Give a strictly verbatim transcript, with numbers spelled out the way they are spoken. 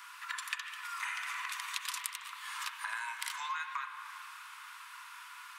And cool it, but